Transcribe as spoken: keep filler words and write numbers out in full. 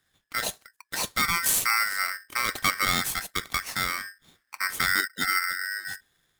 esperançosa para quebrar essa expectativa. Essa loucura.